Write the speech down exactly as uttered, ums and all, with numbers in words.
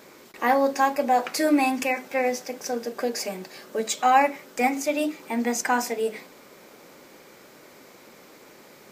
I will talk about two main characteristics of the quicksand, which are density and viscosity.